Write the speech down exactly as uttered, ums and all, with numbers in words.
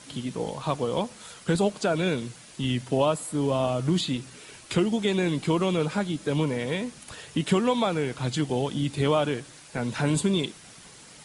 이야기이기도 하고요. 그래서 혹자는 이 보아스와 룻이 결국에는 결혼을 하기 때문에 이 결론만을 가지고 이 대화를 그냥 단순히